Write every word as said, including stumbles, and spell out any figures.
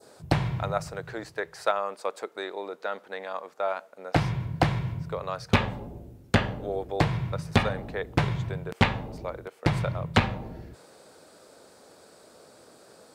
And that's an acoustic sound, so I took the, all the dampening out of that, and that's, it's got a nice kind of warble. That's the same kick, but just in different, slightly different setups.